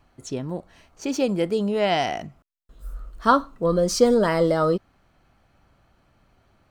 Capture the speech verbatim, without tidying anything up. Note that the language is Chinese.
节目，谢谢你的订阅。好，我们先来聊一